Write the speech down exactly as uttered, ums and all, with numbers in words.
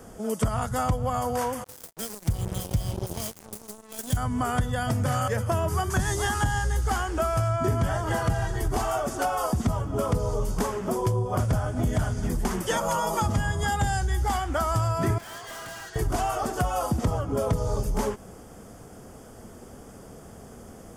utaka wawo nyama yanga Yehova menyeleni kondo menyeleni kondo kondo kondo wadani anifuta Yehova menyeleni kondo menyeleni kondo kondo